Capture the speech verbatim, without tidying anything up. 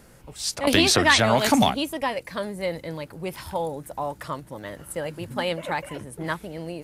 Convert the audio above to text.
Oh, stop no, being so general. No, Come on. He's the guy that comes in and like withholds all compliments. You know, like we play him tracks and he says nothing and leaves.